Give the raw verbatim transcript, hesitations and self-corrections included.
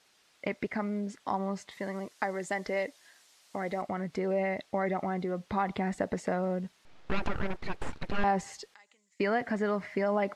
it becomes almost feeling like I resent it, or I don't want to do it, or I don't want to do a podcast episode. I can feel it because it'll feel like